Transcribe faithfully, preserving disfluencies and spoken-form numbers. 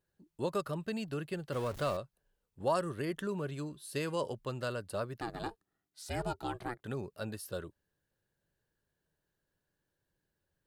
ఒక కంపెనీ దొరికిన తర్వాత, వారు రేట్లు మరియు సేవా ఒప్పందాల జాబితాగల సేవా కాంట్రాక్టును అందిస్తారు.